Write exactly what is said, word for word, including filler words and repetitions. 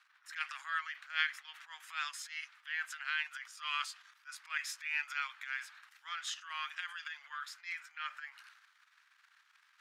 It's got the Harley pegs, low profile seat, Vance and Hines exhaust. This bike stands out, guys. Runs strong, everything works, needs nothing.